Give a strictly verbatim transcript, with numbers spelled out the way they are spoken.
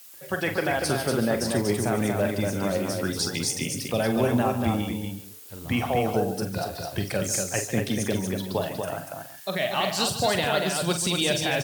Predict the matches for the next two weeks, how many lefties and righties for each of these teams, but I would not be beholden to that because I think he's going to lose playing time. Okay, I'll just point out, this is what C B S has.